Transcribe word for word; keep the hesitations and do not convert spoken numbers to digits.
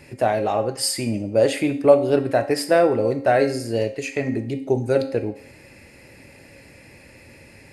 بتاع العربيات الصيني، ما بقاش فيه البلاج غير بتاع تسلا، ولو انت عايز تشحن بتجيب كونفرتر.